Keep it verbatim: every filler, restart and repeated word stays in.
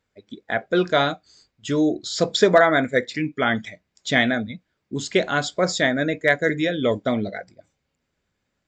है कि एप्पल का जो सबसे बड़ा मैन्युफैक्चरिंग प्लांट है चाइना में, उसके आसपास चाइना ने क्या कर दिया, लॉकडाउन लगा दिया।